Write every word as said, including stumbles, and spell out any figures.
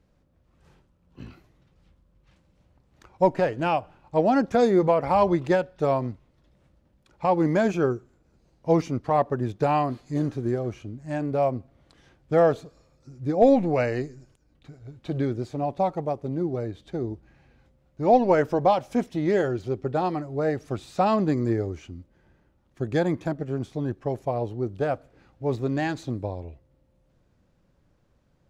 Okay, now I want to tell you about how we get, um, how we measure ocean properties down into the ocean. And um, there's the old way to, to do this, and I'll talk about the new ways too. The old way, for about fifty years, the predominant way for sounding the ocean, for getting temperature and salinity profiles with depth, was the Nansen bottle.